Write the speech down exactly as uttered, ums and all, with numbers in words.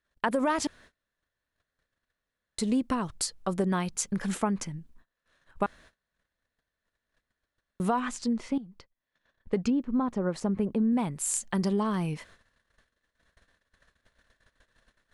at the rat to leap out of the night and confront him. Vast and faint, the deep mutter of something immense and alive.